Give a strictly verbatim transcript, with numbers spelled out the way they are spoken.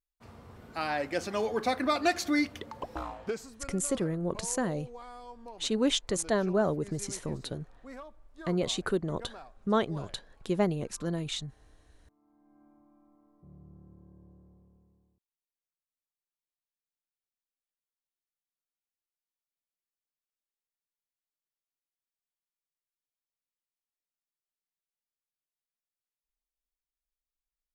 I guess I know what we're talking about next week. Considering what to say. She wished to stand well with Missus Thornton, and yet she could not, might not, give any explanation.